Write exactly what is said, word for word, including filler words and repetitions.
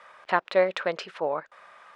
Chapter twenty-four.